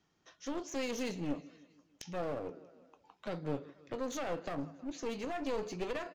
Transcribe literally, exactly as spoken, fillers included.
живут своей жизнью, как бы продолжают там ну, свои дела делать и говорят